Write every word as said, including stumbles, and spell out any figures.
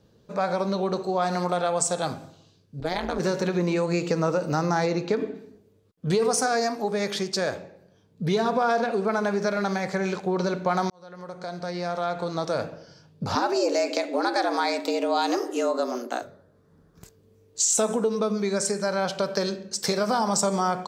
പകർന്നു കൊടുക്കുവാനുമുള്ളൊരവസരം വേണ്ട വിധത്തിൽ വിനിയോഗിക്കുന്നത് നന്നായിരിക്കും. വ്യവസായം ഉപേക്ഷിച്ച് വ്യാപാര വിപണന വിതരണ മേഖലയിൽ കൂടുതൽ പണം മുതൽ മുടക്കാൻ തയ്യാറാക്കുന്നത് ഭാവിയിലേക്ക് ഗുണകരമായി തീരുവാനും യോഗമുണ്ട്. സകുടുംബം വികസിത രാഷ്ട്രത്തിൽ സ്ഥിരതാമസമാക്കും